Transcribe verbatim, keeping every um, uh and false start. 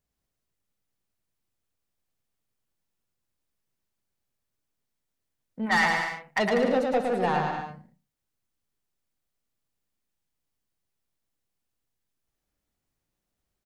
Nein, also nicht aus Porzellan.